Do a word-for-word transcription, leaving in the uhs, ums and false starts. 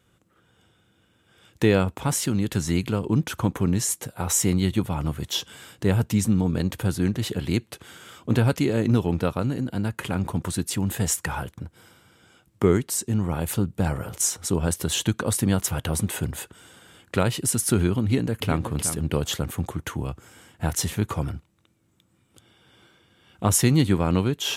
Der passionierte Segler und Komponist Arseni Jovanović, der hat diesen Moment persönlich erlebt und er hat die Erinnerung daran in einer Klangkomposition festgehalten. Birds in Rifle Barrels, so heißt das Stück aus dem Jahr zweitausendfünf. Gleich ist es zu hören hier in der Klangkunst im Deutschlandfunk Kultur. Herzlich willkommen. Arseni Jovanović